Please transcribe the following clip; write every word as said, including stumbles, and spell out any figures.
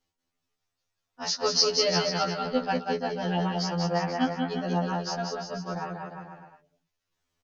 Es considera el punt de partida de la dansa moderna i de la dansa contemporània.